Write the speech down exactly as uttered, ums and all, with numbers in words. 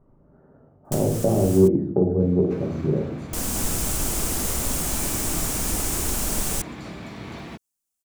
How far away is Owen Road from here?